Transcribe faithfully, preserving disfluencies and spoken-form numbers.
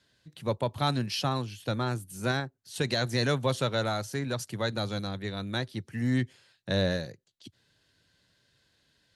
qui ne va pas prendre une chance justement en se disant ce gardien-là va se relancer lorsqu'il va être dans un environnement qui est plus... Euh,